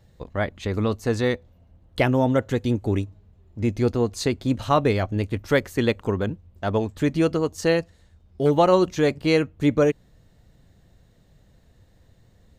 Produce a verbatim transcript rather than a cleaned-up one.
right, সেগুলো হচ্ছে যে কেন আমরা ট্রেকিং করি, দ্বিতীয়ত হচ্ছে কিভাবে আপনি একটি ট্রেক সিলেক্ট করবেন, এবং তৃতীয়ত হচ্ছে ওভারঅল ট্রেকের প্রিপারেশন